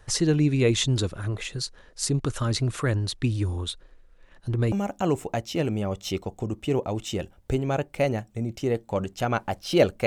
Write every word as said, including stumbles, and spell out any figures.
Acid alleviations of anxious, sympathizing friends be yours. And may mar alufu achiel mia ochiko kod piero auchiel, piny mar Kenya ne nitiere kod chama achiel